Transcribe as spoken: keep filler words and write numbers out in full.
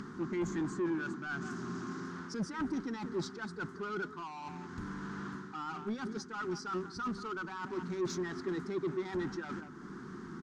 location suited us best. Since Empty Connect is just a protocol, uh, we have to start with some, some sort of application that's going to take advantage of